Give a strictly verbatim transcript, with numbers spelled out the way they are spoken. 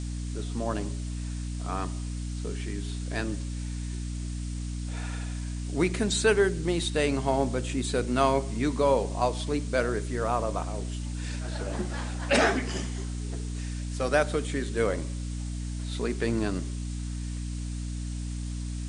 this morning. Uh, so she's, and we considered me staying home, but she said, no, you go. I'll sleep better if you're out of the house. So, so that's what she's doing, sleeping and